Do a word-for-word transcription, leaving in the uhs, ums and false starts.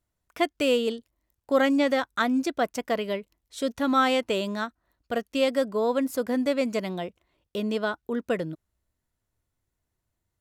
ഖത്തേയിൽ കുറഞ്ഞത് അഞ്ച് പച്ചക്കറികൾ, ശുദ്ധമായ തേങ്ങ, പ്രത്യേക ഗോവൻ സുഗന്ധവ്യഞ്ജനങ്ങൾ എന്നിവ ഉൾപ്പെടുന്നു.